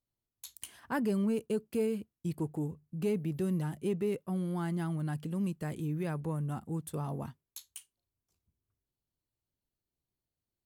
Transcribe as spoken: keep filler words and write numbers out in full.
A ga-enwe oke ikuku ga-ebido n'ebe ọwụwa anyanwụ na kilomita iri abụọ n'otu awa.